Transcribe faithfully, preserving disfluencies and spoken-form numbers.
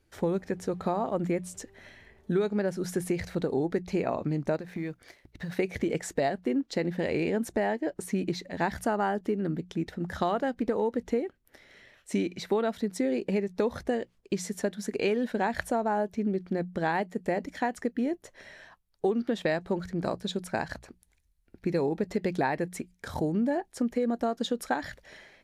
Folge dazu gehabt. Und jetzt schauen wir das aus der Sicht von der O B T an. Wir haben dafür die perfekte Expertin, Jennifer Ehrensberger. Sie ist Rechtsanwältin und Mitglied vom Kader bei der O B T. Sie ist wohnhaft in Zürich, hat eine Tochter, ist seit zweitausendelf Rechtsanwältin mit einem breiten Tätigkeitsgebiet und einem Schwerpunkt im Datenschutzrecht. Bei der O B T begleitet sie Kunden zum Thema Datenschutzrecht.